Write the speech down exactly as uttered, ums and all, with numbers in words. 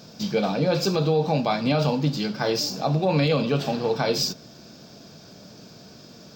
几个啦，因为这么多空白，你要从第几个开始啊？不过没有，你就从头开始。